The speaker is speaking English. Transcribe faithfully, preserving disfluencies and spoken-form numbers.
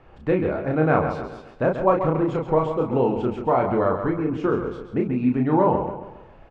Data and analysis. That's why companies across the globe subscribe to our premium service, maybe even your own.